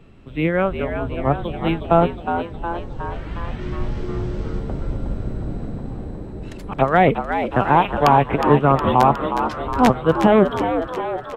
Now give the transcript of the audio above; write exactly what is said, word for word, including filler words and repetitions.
Zero, zero, zero, Russell, please bus. Alright, now Aquatic is on top of the Pelican.